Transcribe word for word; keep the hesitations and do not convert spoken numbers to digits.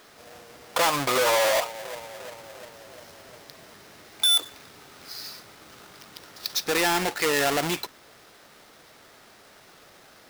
Cambio. Speriamo che all'amico